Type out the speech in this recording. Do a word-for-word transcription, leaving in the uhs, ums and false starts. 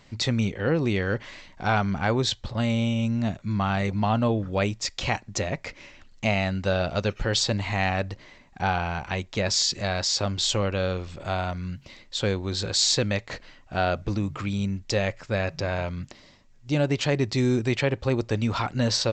to me earlier, um, I was playing my mono white cat deck, and the other person had, uh, I guess, uh, some sort of, um, so it was a Simic uh, blue-green deck that, um, you know, they try to do, they try to play with the new hotness